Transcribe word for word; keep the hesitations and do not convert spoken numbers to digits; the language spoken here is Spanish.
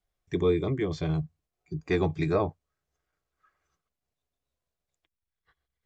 tipo de cambio, o sea, qué, qué complicado.